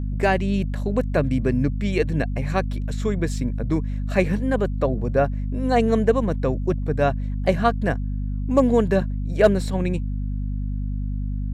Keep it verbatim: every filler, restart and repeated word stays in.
ꯒꯥꯔꯤ ꯊꯧꯕ ꯇꯝꯕꯤꯕ ꯅꯨꯄꯤ ꯑꯗꯨꯅ ꯑꯩꯍꯥꯛꯀꯤ ꯑꯁꯣꯏꯕꯁꯤꯡ ꯑꯗꯨ ꯍꯩꯍꯟꯅꯕ ꯇꯧꯕꯗ ꯉꯥꯏꯉꯝꯗꯕ ꯃꯇꯧ ꯎꯠꯄꯗ ꯑꯩꯍꯥꯛꯅ ꯃꯉꯣꯟꯗ ꯌꯥꯝꯅ ꯁꯥꯎꯅꯤꯡꯉꯤ ꯫